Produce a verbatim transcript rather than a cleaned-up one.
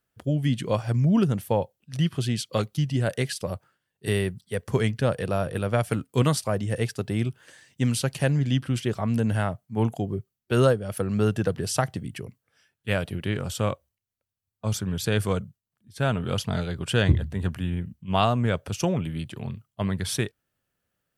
bruge video og have muligheden for lige præcis at give de her ekstra øh, ja, pointer, eller, eller i hvert fald understrege de her ekstra dele, jamen så kan vi lige pludselig ramme den her målgruppe bedre i hvert fald med det, der bliver sagt i videoen. Ja, det er jo det, og så også som jeg sagde for, at især når vi også snakker rekruttering, at den kan blive meget mere personlig i videoen, og man kan se